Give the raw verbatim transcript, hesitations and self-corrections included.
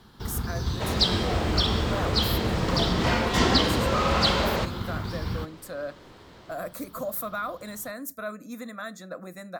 And this is that they're going to uh, kick off about, in a sense. But I would even imagine that within that